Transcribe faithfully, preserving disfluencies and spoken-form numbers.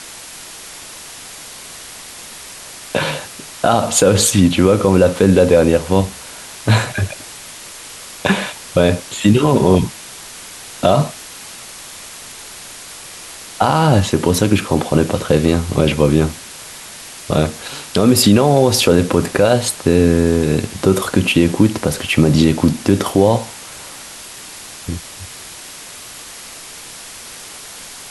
Ah, ça aussi, tu vois, comme l'appel de la dernière fois. Ouais. Sinon, euh, ah, ah, c'est pour ça que je comprenais pas très bien. Ouais, je vois bien. Ouais. Non, mais sinon, sur les podcasts, euh, d'autres que tu écoutes, parce que tu m'as dit j'écoute deux, trois.